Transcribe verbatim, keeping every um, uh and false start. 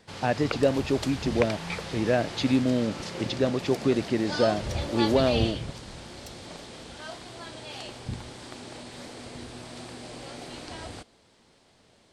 ate ekigambo ky'okuyitibwa era kirimu ekigambo ky'okwerekereza weewaawo.